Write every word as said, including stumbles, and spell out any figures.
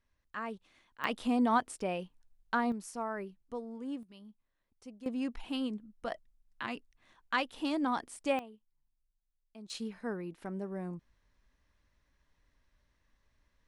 I, I cannot stay. I'm sorry, believe me, to give you pain, but I, I cannot stay. And she hurried from the room.